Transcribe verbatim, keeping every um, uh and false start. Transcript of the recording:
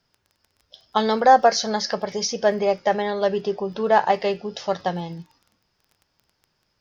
El nombre de persones que participen directament en la viticultura ha caigut fortament.